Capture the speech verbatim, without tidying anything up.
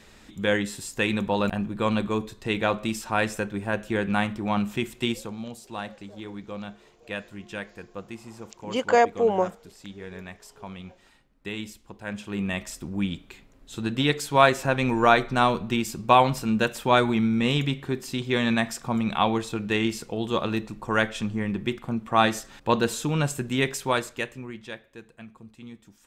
very sustainable, and we're gonna go to take out these highs that we had here at ninety-one fifty. So most likely here we're gonna get rejected, but this is of course what we're gonna have to see here in the next coming days, potentially next week. So the D X Y is having right now this bounce, and that's why we maybe could see here in the next coming hours or days also a little correction here in the Bitcoin price. But as soon as the D X Y is getting rejected and continue to